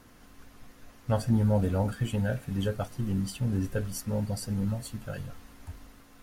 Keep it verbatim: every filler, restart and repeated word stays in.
L'enseignement des langues régionales fait déjà partie des missions des établissements d'enseignement supérieur.